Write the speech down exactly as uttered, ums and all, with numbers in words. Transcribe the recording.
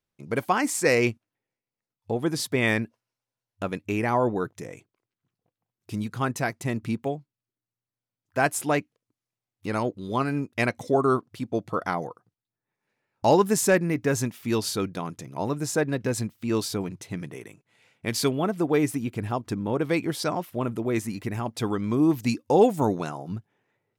But if I say, over the span of an eight-hour workday, can you contact ten people? That's like, you know, one and a quarter people per hour. All of a sudden, it doesn't feel so daunting. All of a sudden, it doesn't feel so intimidating. And so one of the ways that you can help to motivate yourself, one of the ways that you can help to remove the overwhelm